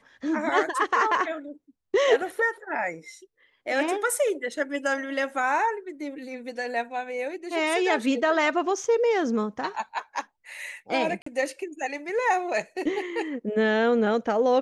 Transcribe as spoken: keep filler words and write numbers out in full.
Ah, tipo, não, eu não, eu não fui atrás. Eu, tipo É, assim, deixa a B M W levar, a B M W leva eu e deixa que é, se e a Deus vida quiser. leva você mesmo, tá? Na hora É. que Deus quiser, ele me leva. Não, não, tá louco.